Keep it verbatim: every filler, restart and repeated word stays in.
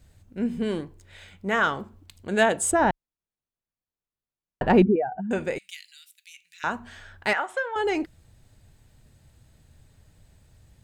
Mm-hmm. Now, that said, that idea of getting off the beaten path, I also want to